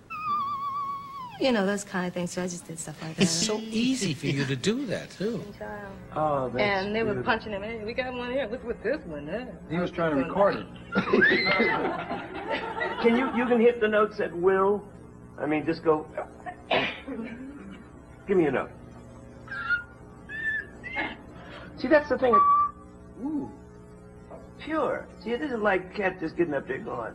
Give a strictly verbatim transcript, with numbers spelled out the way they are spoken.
You know, those kind of things. So I just did stuff like that. It's so easy for you to do that, too. Oh, that's And they were beautiful. punching him in. We got one here. Look what this one is. He was trying to record it. Can you, you can hit the notes at will? I mean, just go... Give me a note. See, that's the thing. Ooh. Pure. See, it isn't like Cat just getting up there going...